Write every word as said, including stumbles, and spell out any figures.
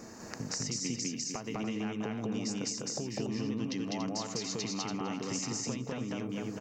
civis para eliminar comunistas, cujo número de mortes foi estimado em cinquenta mil.